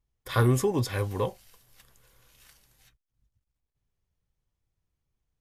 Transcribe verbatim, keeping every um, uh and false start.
단소도 잘 불어?